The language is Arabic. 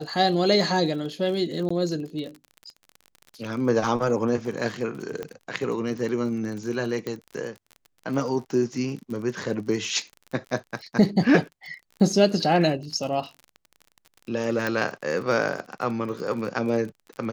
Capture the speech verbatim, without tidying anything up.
الحان ولا اي حاجه، انا مش فاهم ايه المميز اللي فيها. يا عم ده عمل اغنيه في الاخر، اخر اغنيه تقريبا نزلها اللي هي كانت انا قطتي ما بتخربش. ما سمعتش عنها دي بصراحه. لا لا لا اما اما اما